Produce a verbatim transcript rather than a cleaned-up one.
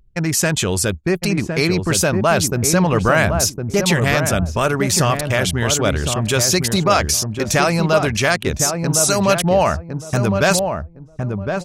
and essentials at fifty to eighty percent less than similar brands. Get your hands on buttery soft cashmere sweaters from just sixty bucks, Italian leather jackets, and so much more. And the best, and the best.